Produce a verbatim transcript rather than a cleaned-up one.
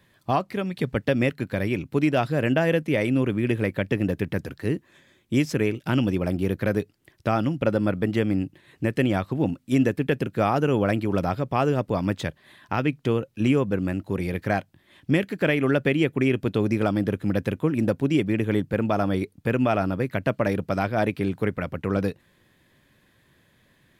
ஆக்கிரமிக்கப்பட்ட மேற்கு கரையில் புதிதாக இரண்டாயிரத்தி ஐநூறு வீடுகளை கட்டுகின்ற திட்டத்திற்கு இஸ்ரேல் அனுமதி வழங்கியிருக்கிறது. தானும் பிரதமர் பெஞ்சமின் நெத்தனியாகுவும் இந்த திட்டத்திற்கு ஆதரவு வழங்கியுள்ளதாக பாதுகாப்பு அமைச்சர் அவிக்டோர் லியோபெர்மன் கூறியிருக்கிறார். மேற்கு கரையில் உள்ள பெரிய குடியிருப்பு தொகுதிகள் அமைந்திருக்கும் இடத்திற்குள் இந்த புதிய வீடுகளில் பெரும்பாலானவை பெரும்பாலானவை கட்டப்பட இருப்பதாக அறிக்கையில் குறிப்பிடப்பட்டுள்ளது.